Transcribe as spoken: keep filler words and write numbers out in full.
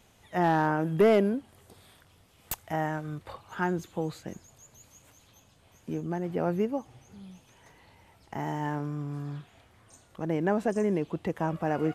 Uh, then um, Hans Poulsen, you manager wa Vivo. Mm. Um, wana nabasagali ne kutte Kampala bwe